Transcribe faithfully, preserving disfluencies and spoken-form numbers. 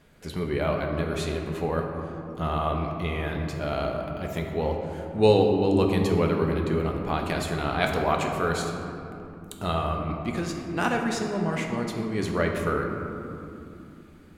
this movie out. I've never seen it before. Um, and uh, I think we'll we'll we'll look into whether we're going to do it on the podcast or not. I have to watch it first, um, because not every single martial arts movie is ripe for